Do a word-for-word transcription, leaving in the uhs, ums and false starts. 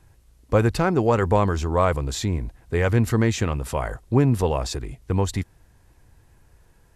By the time the water bombers arrive on the scene, they have information on the fire, wind velocity, the most